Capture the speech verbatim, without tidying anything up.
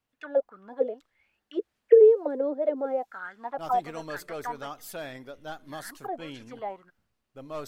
കുന്നുകളിൽ ഇത്രയും മനോഹരമായ കാൽനട പാതകൾ കണ്ടെത്താൻ പറ്റും.